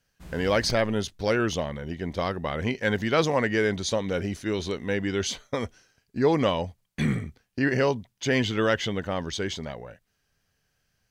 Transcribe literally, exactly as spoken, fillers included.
And he likes having his players on, and he can talk about it. He, and if he doesn't want to get into something that he feels that maybe there's – you'll know. he, he'll change the direction of the conversation that way.